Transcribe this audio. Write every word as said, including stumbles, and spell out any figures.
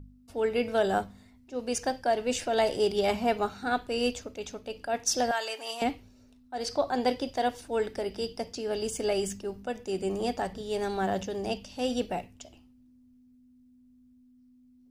Folded वाला जो भी इसका कर्विश वाला एरिया है वहाँ पे छोटे छोटे कट्स लगा लेने हैं और इसको अंदर की तरफ फोल्ड करके कच्ची वाली सिलाई इसके ऊपर दे देनी है ताकि ये ना हमारा जो नेक है ये बैठ जाए।